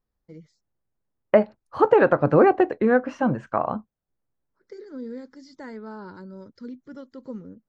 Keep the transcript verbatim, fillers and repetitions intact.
です。え、ホテルとかどうやって予約したんですか？ホテルの予約自体は、あの、トリップドットコム